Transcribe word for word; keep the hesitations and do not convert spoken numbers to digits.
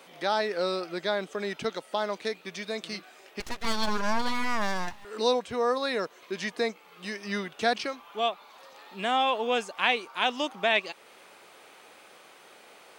guy, uh, the guy in front of you took a final kick. Did you think he, he took it a little early, or a little too early, or did you think you you would catch him? Well, no, it was I. I looked back.